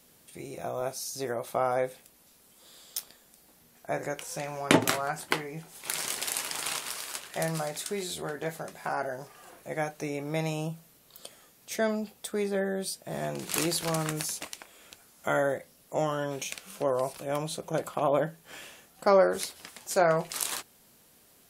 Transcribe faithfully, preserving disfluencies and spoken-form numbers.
V L S zero five. I got the same one in the last beauty. And my tweezers were a different pattern. I got the mini trim tweezers, and these ones are orange floral. They almost look like collar colors. So